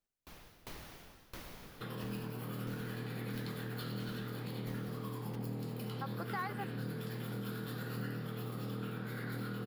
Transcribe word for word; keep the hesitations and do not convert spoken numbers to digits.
طب كنت عايزة